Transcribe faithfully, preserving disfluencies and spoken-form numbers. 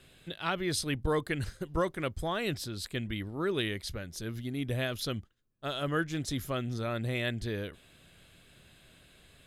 Obviously, broken broken appliances can be really expensive. You need to have some uh, emergency funds on hand to